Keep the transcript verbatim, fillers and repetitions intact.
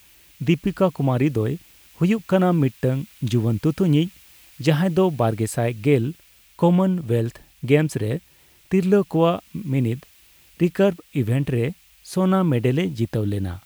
ᱫᱤᱯᱤᱠᱟ ᱠᱩᱢᱟᱨᱤ ᱫᱚᱭ ᱦᱩᱭᱩᱜ ᱠᱟᱱᱟ ᱢᱤᱫᱴᱟᱝ ᱡᱩᱣᱟᱹᱱ ᱛᱩᱛᱩᱧᱤᱡ ᱡᱟᱦᱟᱸᱭ ᱫᱚ ᱵᱟᱨᱜᱮᱥᱟᱭ ᱜᱮᱞ ᱠᱚᱢᱚᱱᱳᱭᱮᱞᱛᱷ ᱜᱮᱢᱥ ᱨᱮ ᱛᱤᱨᱞᱟᱹ ᱠᱚᱣᱟᱜ ᱢᱤᱱᱤᱫ ᱨᱤᱠᱟᱨᱵᱷ ᱤᱵᱷᱮᱱᱴ ᱨᱮ ᱥᱚᱱᱟ ᱢᱮᱰᱮᱞᱮ ᱡᱤᱛᱟᱹᱣ ᱞᱮᱱᱟ ᱾